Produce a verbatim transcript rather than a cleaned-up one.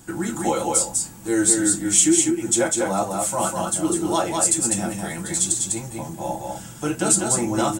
It recoils. There's you're, you're shooting a projectile out the front. Now, it's really light. It's two and a half grams. It's just a ping pong ball. But it doesn't weigh nothing.